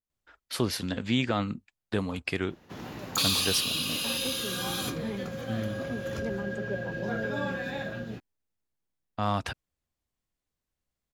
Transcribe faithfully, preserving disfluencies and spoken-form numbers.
そうですね。ヴィーガンでもいける感じですもんね。あ、ですよね。はい。うん。シンプルで満足感のある。ああ、